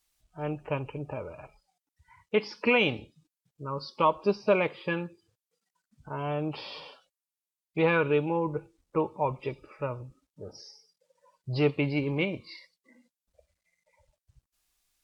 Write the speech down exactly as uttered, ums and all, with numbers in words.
and content aware. It's clean. Now stop this selection, and we have removed two objects from this J P G image.